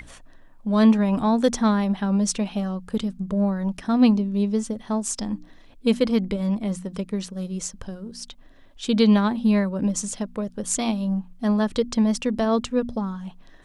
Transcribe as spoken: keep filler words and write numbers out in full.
wondering all the time how Mister Hale could have borne coming to revisit Helston, if it had been as the vicar's lady supposed. She did not hear what Missus Hepworth was saying, and left it to Mister Bell to reply,